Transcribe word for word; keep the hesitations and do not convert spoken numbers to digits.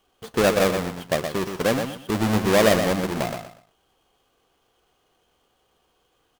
Els teatres units pels seus trons és inusual al món romà.